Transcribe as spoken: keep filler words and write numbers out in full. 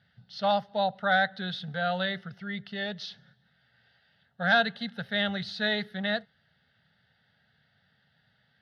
softball practice and ballet for three kids, or how to keep the family safe in it.